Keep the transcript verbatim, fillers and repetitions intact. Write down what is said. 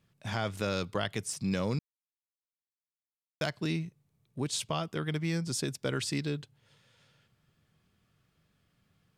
have the brackets known exactly which spot they're going to be in to say it's better seated?